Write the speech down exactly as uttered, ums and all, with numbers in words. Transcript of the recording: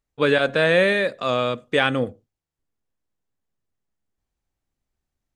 बजाता है पियानो।